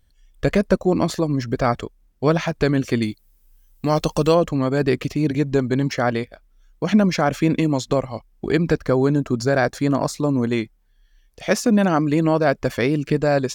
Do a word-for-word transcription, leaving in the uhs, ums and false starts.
تكاد تكون أصلا مش بتاعته ولا حتى ملك ليه، معتقدات ومبادئ كتير جدا بنمشي عليها واحنا مش عارفين ايه مصدرها وامتى اتكونت واتزرعت فينا اصلا وليه. تحس اننا عاملين وضع التفعيل كده